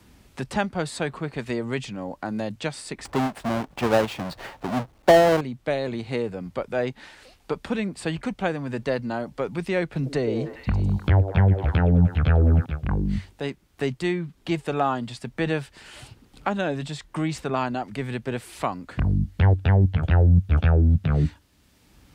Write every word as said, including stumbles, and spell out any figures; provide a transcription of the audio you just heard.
The tempo's so quick of the original, and they're just sixteenth note durations that you barely, barely hear them. But they, but putting, so you could play them with a dead note, but with the open D, they they do give the line just a bit of, I don't know, they just grease the line up, give it a bit of funk.